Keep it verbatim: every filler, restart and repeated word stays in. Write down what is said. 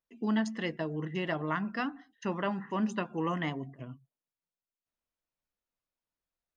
Una estreta gorgera blanca sobre un fons de color neutre.